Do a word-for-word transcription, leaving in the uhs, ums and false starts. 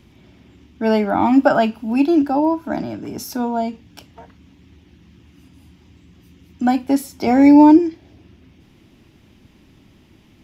really wrong, but like we didn't go over any of these. So like like this dairy one,